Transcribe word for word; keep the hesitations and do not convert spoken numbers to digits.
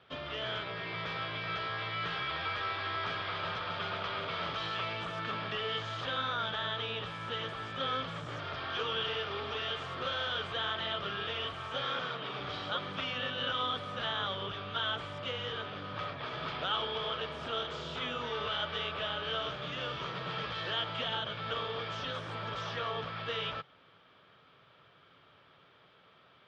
Gotta know just what you're thinking.